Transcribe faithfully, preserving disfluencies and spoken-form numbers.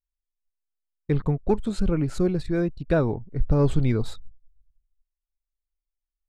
El concurso se realizó en la ciudad de Chicago, Estados Unidos.